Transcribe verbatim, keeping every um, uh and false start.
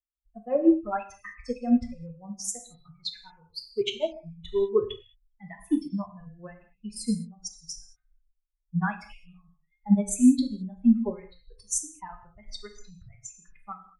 A very bright, active young tailor once set off on his travels, which led him into a wood, and as he did not know the way, he soon lost himself. Night came on, and there seemed to be nothing for it but to seek out the best resting place he could find.